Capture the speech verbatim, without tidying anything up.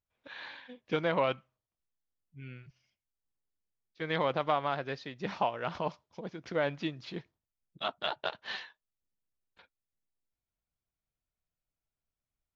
就那会儿，嗯，就那会儿他爸妈还在睡觉，然后我就突然进去。